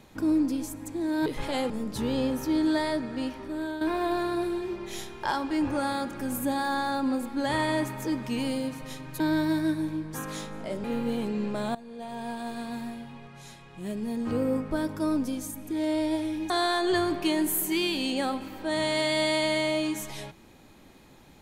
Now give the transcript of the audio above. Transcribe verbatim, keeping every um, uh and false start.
On this time, you have the dreams we left behind. I'll be glad cause I'm as blessed to give times and in my life. And I look back on this day, I look and see your face.